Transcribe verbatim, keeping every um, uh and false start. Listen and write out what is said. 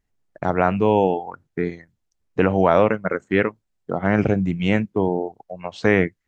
Hablando de, de los jugadores, me refiero, que bajan el rendimiento o no sé,